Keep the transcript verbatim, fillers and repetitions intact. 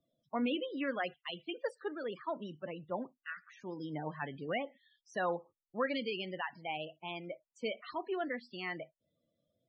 Or maybe you're like, I think this could really help me, but I don't actually know how to do it. So we're going to dig into that today. And to help you understand